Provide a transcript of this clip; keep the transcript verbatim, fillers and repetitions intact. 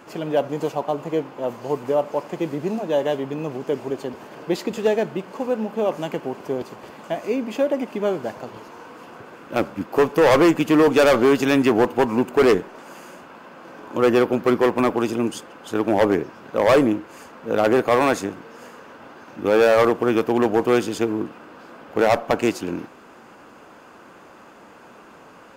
ছিলাম যে আপনি তো সকাল থেকে ভোট দেওয়ার পর থেকে বিভিন্ন জায়গায় বিভিন্ন বুথে ঘুরেছেন, বেশ কিছু জায়গায় বিক্ষোভের মুখেও আপনাকে পড়তে হয়েছে, এই বিষয়টাকে কীভাবে ব্যাখ্যা করেন? বিক্ষোভ তো হবেই, কিছু লোক যারা ভেবেছিলেন যে ভোট ফোট লুট করে ওরা যেরকম পরিকল্পনা করেছিলাম সেরকম হবে, এটা হয়নি। এর আগের কারণ আছে, দু হাজার এগারো পরে যতগুলো ভোট হয়েছে সে করে হাত পাকিয়েছিলেন।